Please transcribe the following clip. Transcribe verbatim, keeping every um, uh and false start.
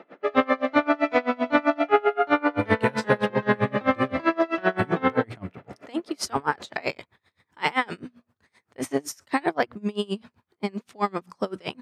I guess that's what we're going to do. You look very comfortable. Thank you so much. I, I am. This is kind of like me in form of clothing.